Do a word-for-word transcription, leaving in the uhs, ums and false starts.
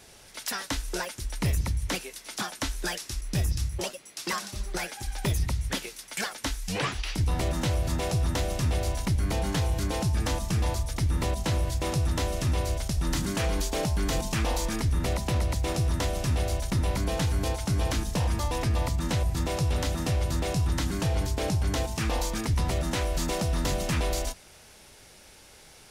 Top like this, make it up like this, make it not like this, make it drop.